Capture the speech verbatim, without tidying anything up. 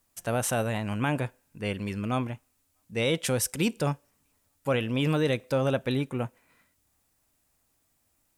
está basada en un manga del mismo nombre. De hecho, escrito por el mismo director de la película.